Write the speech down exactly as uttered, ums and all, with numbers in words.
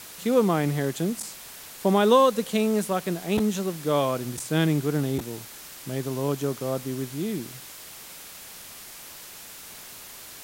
You are my inheritance. For my Lord the King is like an angel of God in discerning good and evil. May the Lord your God be with you.